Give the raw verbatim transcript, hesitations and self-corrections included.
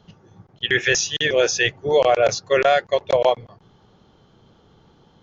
qui lui fait suivre ses cours à la Schola Cantorum.